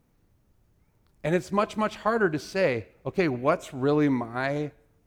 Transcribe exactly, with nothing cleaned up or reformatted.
And it's much, much harder to say, okay, what's really my